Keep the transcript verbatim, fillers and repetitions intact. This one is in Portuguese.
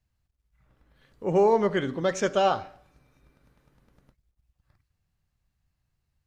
Ô, meu querido, como é que você tá?